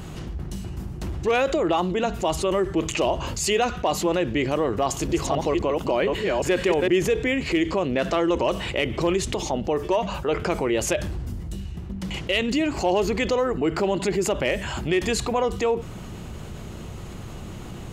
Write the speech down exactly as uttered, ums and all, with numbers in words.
প্রয়াত ৰামবিলাস পাছোৱানৰ পুত্ৰ চিৰাগ পাছোৱানে বিহাৰৰ ৰাজনীতি সম্পৰ্কত কয় যে তেওঁ বিজেপিৰ শীৰ্ষ নেতাৰ লগত এক ঘনিষ্ঠ সম্পৰ্ক ৰক্ষা কৰি আছে এন ডি এৰ সহযোগী দলৰ মুখ্যমন্ত্ৰী হিচাপে নীতিশ কুমাৰক তেওঁ